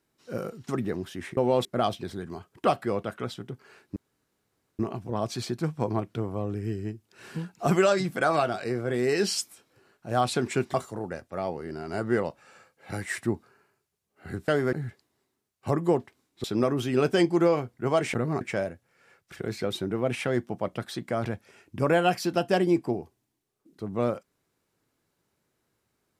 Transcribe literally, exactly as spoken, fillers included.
E, tvrdě musíš. Mluvil rázně s lidma. Tak jo, takhle se to... No a Poláci si to pamatovali. A byla výprava na Ivrist. A já jsem četl tak rudé právo, jiné nebylo. Já čtu... Horgot. Jsem na ruzí letenku do, do Varšavy na večer. Přiletěl jsem do Varšavy, popad taxikáře do redakce Taterníku. To byl